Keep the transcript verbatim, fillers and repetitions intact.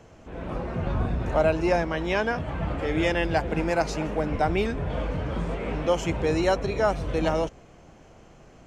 Para el día de mañana, que vienen las primeras cincuenta mil dosis pediátricas de las dos